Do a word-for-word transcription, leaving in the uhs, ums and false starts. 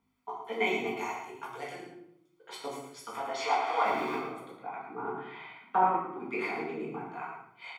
Δεν έγινε κάτι. Απλά ήταν στο, στο φαντασιακό επίπεδο αυτό το πράγμα. Παρόλο που υπήρχαν μηνύματα.